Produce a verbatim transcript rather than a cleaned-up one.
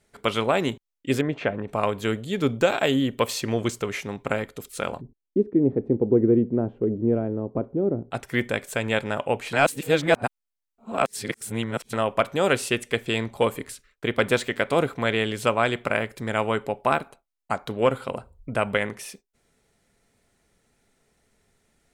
пожеланий и замечаний по аудиогиду, да и по всему выставочному проекту в целом. Искренне хотим поблагодарить нашего генерального партнера, открытое акционерное общество, партнера сеть кофеин Кофикс, при поддержке которых мы реализовали проект «Мировой поп-арт» от Уорхола до Бэнкси.